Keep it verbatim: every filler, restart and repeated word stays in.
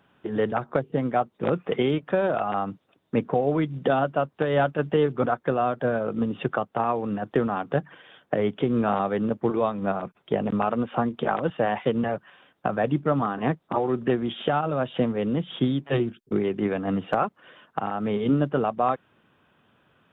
ලෙඩක් වශයෙන් ගත්තොත් ඒක මේ කොවිඩ් තත්ත්වය යටතේ ගොඩක් වෙලාවට මිනිස්සු කතා වුනේ නැති වුණාට ඒකෙන් වෙන්න පුළුවන් කියන්නේ මරණ සංඛ්‍යාව සෑහෙන වැඩි ප්‍රමාණයක් අවුරුද්දේ විශාල වශයෙන් වෙන්නේ ශීත ඍතුවේදී වෙන නිසා මේ එන්නත ලබා